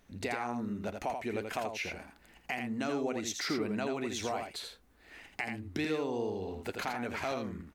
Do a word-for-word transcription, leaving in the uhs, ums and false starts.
down the popular culture and know what is true and know what is right and build the kind of home